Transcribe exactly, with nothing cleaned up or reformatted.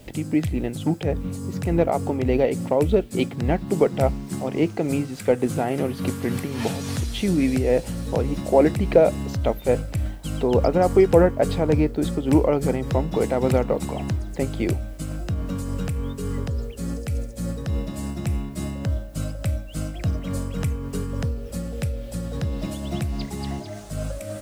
Three piece linen suit है। इसके अंदर आपको मिलेगा एक ट्राउज़र, एक नट दुपट्टा और एक कमीज़ जिसका डिज़ाइन और इसकी प्रिंटिंग बहुत अच्छी हुई हुई है और ये क्वालिटी का स्टफ़ है। तो अगर आपको ये प्रोडक्ट अच्छा लगे तो इसको ज़रूर ऑर्डर करें फ्रॉम क्वेटा बाज़ार डॉट कॉम। Thank you.